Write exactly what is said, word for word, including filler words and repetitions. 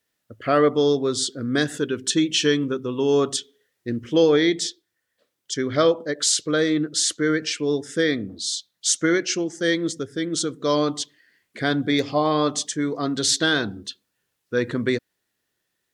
A parable was a method of teaching that the Lord employed to help explain spiritual things. Spiritual things, the things of God, can be hard to understand. They can be